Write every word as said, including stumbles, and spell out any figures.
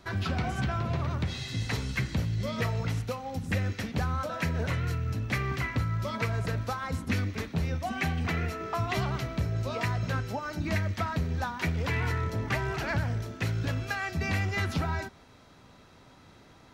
Just know he only stole seventy dollars. He was advised to plead guilty. Oh, he had not one year but life, demanding his right.